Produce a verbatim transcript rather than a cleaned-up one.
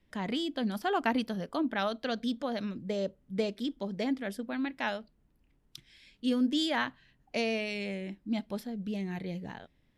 carritos, no solo carritos de compra, otro tipo de, de, de equipos dentro del supermercado. Y un día, eh, mi esposo es bien arriesgado.